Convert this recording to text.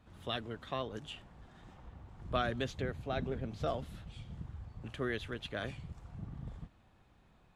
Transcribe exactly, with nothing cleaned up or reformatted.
Flagler College by Mister Flagler himself, notorious rich guy.